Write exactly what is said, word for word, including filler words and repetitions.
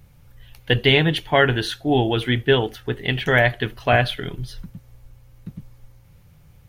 The damaged part of the school was rebuilt with interactive classrooms.